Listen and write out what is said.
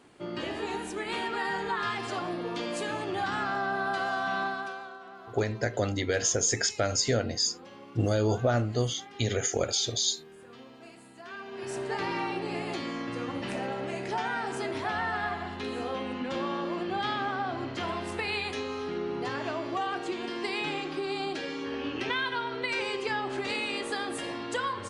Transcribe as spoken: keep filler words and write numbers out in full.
Cuenta con diversas expansiones, nuevos bandos y refuerzos.